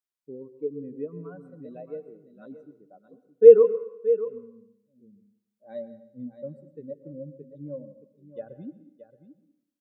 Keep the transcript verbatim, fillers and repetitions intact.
porque me veo más en el área de análisis de datos, pero, pero, eh, entonces tener como un pequeño Jarvis, Jarvis